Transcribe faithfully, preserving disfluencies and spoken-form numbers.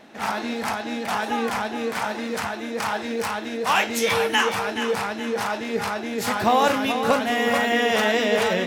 Ali Ali Ali Ali Ali Ali Ali Ali Ali Ali Ali Ali Ali Ali Shikar mikhone